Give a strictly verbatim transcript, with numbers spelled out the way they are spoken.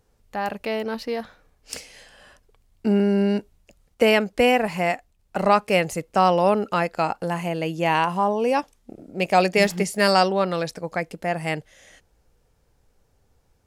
tärkein asia? Mm, teidän perhe rakensi talon aika lähelle jäähallia, mikä oli tietysti mm-hmm. sinällään luonnollista, kun kaikki perheen